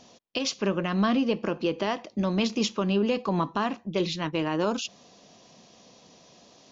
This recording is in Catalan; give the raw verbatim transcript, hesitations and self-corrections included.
És programari de propietat només disponible com a part dels navegadors